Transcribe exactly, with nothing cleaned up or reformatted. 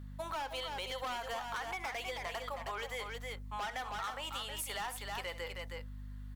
பூங்காவில் மெதுவாக அண்ணன் நடையில் நடக்கும் பொழுது மனம் அமைதியில் சிலாசிக்கிறது.